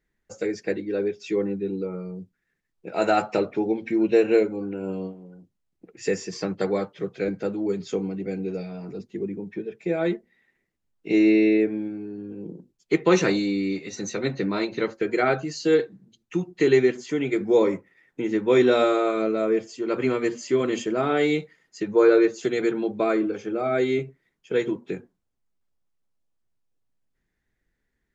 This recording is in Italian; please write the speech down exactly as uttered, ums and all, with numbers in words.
basta che scarichi la versione del, adatta al tuo computer con se è sessantaquattro o trentadue, insomma dipende da, dal tipo di computer che hai. E, e poi c'hai essenzialmente Minecraft gratis, tutte le versioni che vuoi, quindi se vuoi la, la, versione, la prima versione ce l'hai, se vuoi la versione per mobile ce l'hai, ce l'hai tutte.